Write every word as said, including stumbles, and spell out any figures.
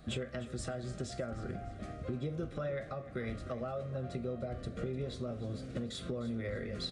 emphasizes discovery. We give the player upgrades, allowing them to go back to previous levels and explore new areas.